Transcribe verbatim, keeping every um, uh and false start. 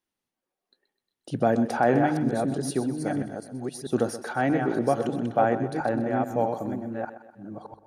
Die beiden Teilmengen müssen des Jungen sein, so dass keine Beobachtung in beiden Teilmengen vorkommen.